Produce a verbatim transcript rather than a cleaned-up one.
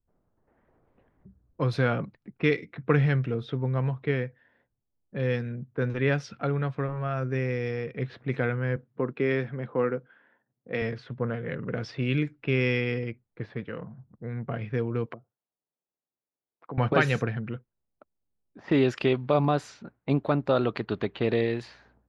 O sea, que, que, por ejemplo, supongamos que eh, tendrías alguna forma de explicarme por qué es mejor eh, suponer eh, Brasil que, qué sé yo, un país de Europa, como España, Pues por ejemplo. sí, es que va más en cuanto a lo que tú te quieres.